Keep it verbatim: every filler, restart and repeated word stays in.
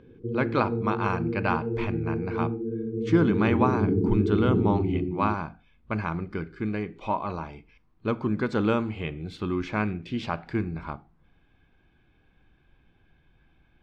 และกลับมาอ่านกระดาษแผ่นนั้นนะครับเชื่อหรือไม่ว่าคุณจะเริ่มมองเห็นว่าปัญหามันเกิดขึ้นได้เพราะอะไรแล้วคุณก็จะเริ่มเห็นโซลูชันที่ชัดขึ้นนะครับ